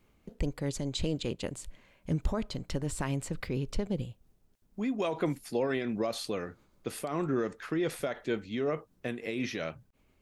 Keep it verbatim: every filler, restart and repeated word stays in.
thinkers and change agents, important to the science of creativity. We welcome Florian Russler, the founder of CreEffective Europe and Asia.